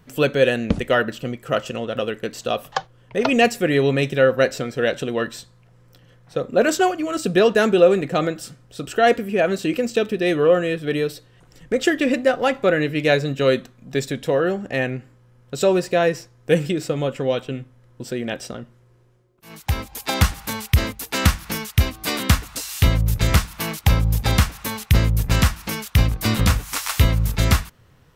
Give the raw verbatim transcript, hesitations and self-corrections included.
flip it and the garbage can be crushed and all that other good stuff. Maybe next video will make it a redstone so it actually works. So let us know what you want us to build down below in the comments. Subscribe if you haven't so you can stay up to date with our newest videos. Make sure to hit that like button if you guys enjoyed this tutorial. And as always guys, thank you so much for watching. We'll see you next time.